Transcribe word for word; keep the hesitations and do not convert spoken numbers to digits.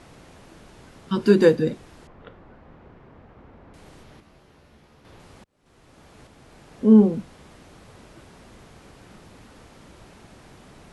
啊，对对对。嗯。